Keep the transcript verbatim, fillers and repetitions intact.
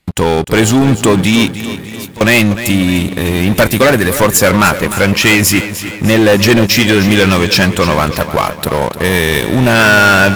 presunto di esponenti, eh, in particolare delle forze armate francesi, nel genocidio del millenovecentonovantaquattro. Eh, una